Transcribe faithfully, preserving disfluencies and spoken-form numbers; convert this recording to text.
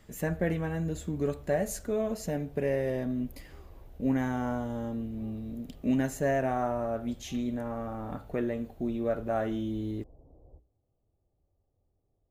Sempre rimanendo sul grottesco, sempre mm, una, mm, una sera vicina a quella in cui guardai